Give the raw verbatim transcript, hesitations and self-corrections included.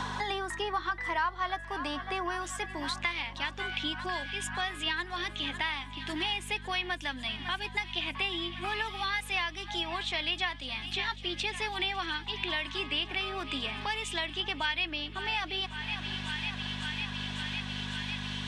उसकी वहाँ खराब हालत को देखते हुए उससे पूछता है, क्या तुम ठीक हो? इस पर जियान वहाँ कहता है कि तुम्हें इससे कोई मतलब नहीं। अब इतना कहते ही वो लोग वहाँ से आगे की ओर चले जाते हैं, जहाँ पीछे से उन्हें वहाँ एक लड़की देख रही होती है। पर इस लड़की के बारे में हमें अभी